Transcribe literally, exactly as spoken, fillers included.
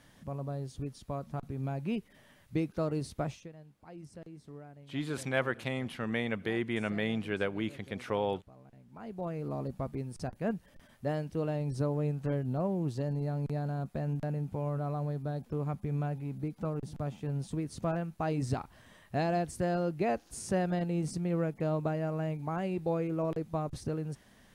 followed by Sweet Spot, Happy Maggie. Victory's Passion and Paisa is running. Jesus never came to remain a baby in a manger that we can control. My Boy Lollipop in second. Then Tuleng the Winter Nose and Young Yana Pendant in fourth. A long way back to Happy Maggie, Victory's Passion, Sweet Spot, and Paisa. And it's still Gethsemane's Miracle by a length. My Boy Lollipop still in